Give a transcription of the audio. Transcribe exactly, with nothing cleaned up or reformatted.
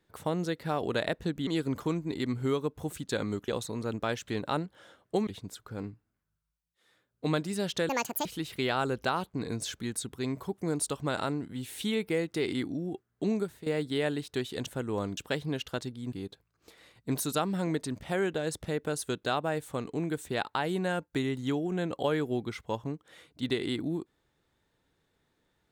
Fonseca oder Apple bieten ihren Kunden eben höhere Profite ermöglichen aus unseren Beispielen an, um zu können. Um an dieser Stelle tatsächlich reale Daten ins Spiel zu bringen, gucken wir uns doch mal an, wie viel Geld der E U ungefähr jährlich durch verloren entsprechende Strategien geht. Im Zusammenhang mit den Paradise Papers wird dabei von ungefähr einer Billion Euro gesprochen, die der E U